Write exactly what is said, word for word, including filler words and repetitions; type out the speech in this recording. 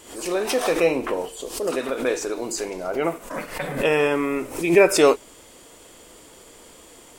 sulla ricerca che è in corso, quello che dovrebbe essere un seminario, no? Ehm, ringrazio